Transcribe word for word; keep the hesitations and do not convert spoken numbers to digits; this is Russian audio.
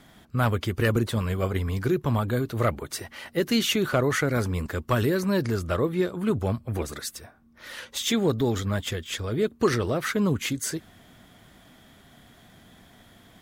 Навыки, приобретенные во время игры, помогают в работе. Это еще и хорошая разминка, полезная для здоровья в любом возрасте. С чего должен начать человек, пожелавший научиться